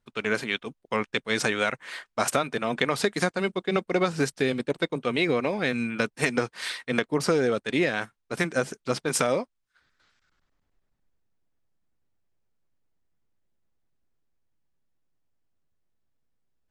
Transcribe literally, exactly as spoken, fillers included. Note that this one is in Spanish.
tutoriales en YouTube, cual te puedes ayudar bastante, ¿no? Aunque no sé, quizás también, ¿por qué no pruebas este, meterte con tu amigo, ¿no? En la, en los- en el curso de batería. ¿Lo has, in- has- lo has pensado?